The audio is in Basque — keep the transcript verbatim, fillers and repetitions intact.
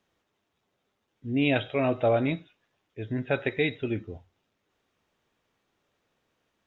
Ni astronauta banintz, ez nintzateke itzuliko.